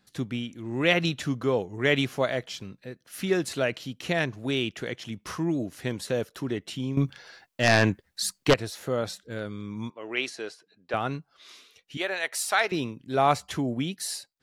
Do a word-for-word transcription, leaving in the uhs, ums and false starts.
to be ready to go, ready for action. It feels like he can't wait to actually prove himself to the team and get his first um, races done. He had an exciting last two weeks.